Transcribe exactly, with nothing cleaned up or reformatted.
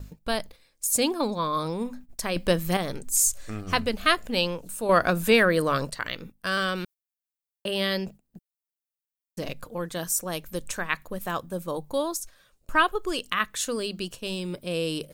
But sing-along type events mm-hmm. have been happening for a very long time. Um, and music, or just like the track without the vocals, probably actually became a